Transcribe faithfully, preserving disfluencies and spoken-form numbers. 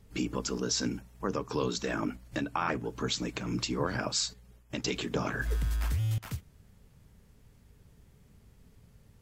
people to listen or they'll close down, and I will personally come to your house and take your daughter.